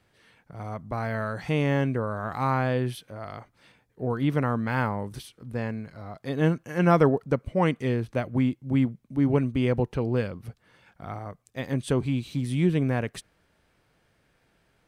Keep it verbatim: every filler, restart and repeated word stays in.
uh, by our hand or our eyes uh, or even our mouths, then uh, in, in other the point is that we we we wouldn't be able to live, uh, and, and so he he's using that. Ex-